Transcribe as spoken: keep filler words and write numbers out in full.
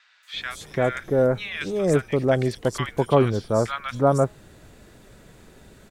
siatkę. Nie jest to dla nich taki spokojny czas. Dla nas